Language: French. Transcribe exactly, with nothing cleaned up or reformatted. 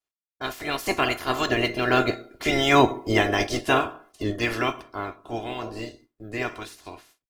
Influencé par les travaux de l'ethnologue Kunio Yanagita, il développe un courant dit d'.